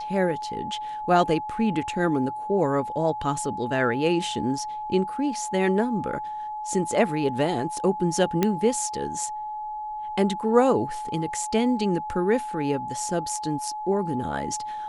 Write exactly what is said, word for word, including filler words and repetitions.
heritage, while they predetermine the core of all possible variations, increase their number, since every advance opens up new vistas. And growth, in extending the periphery of the substance organized,